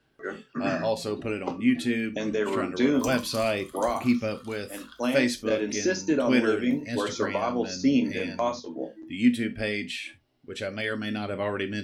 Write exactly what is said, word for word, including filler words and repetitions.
Uh, also put it on YouTube. And they were doomed, website, rock, keep up with and Facebook that insisted and Twitter on living and Instagram where survival and, seemed and impossible. The YouTube page, which I may or may not have already mentioned.